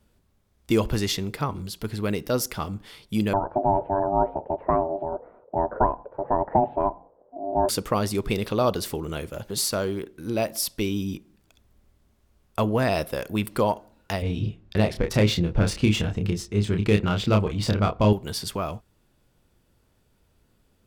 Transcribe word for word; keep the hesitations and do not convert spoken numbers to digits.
the opposition comes, because when it does come, you know, surprise, your pina colada's fallen over. So let's be aware that we've got a an expectation of persecution, I think is, is really good. And I just love what you said about boldness as well.